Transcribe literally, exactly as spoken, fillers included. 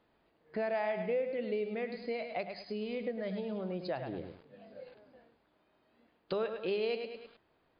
Credit limit से exceed नहीं होनी चाहिए। तो एक